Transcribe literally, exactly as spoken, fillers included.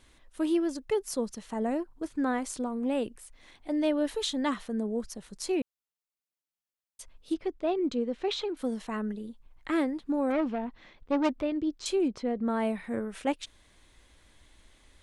for he was a good sort of fellow with nice long legs, and there were fish enough in the water for two. He could then do the fishing for the family, and, moreover, there would then be two to admire her reflection.